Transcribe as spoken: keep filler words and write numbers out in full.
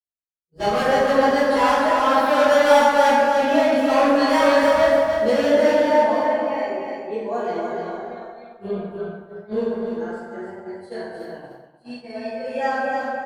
जबरदस्त मतलब चार से पाँच सौ अगर आपको डिस्काउंट मिला है मेरे ये बॉल है। अच्छा अच्छा ठीक है भाई, तो ये आपका